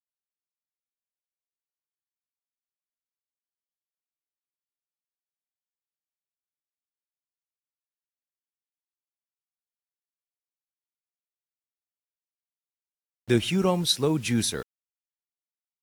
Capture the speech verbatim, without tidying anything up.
The Hurom Slow Juicer.